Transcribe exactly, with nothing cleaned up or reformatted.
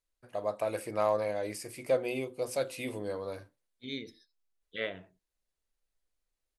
Pra batalha final, né? Aí você fica meio cansativo mesmo, né? Isso. É.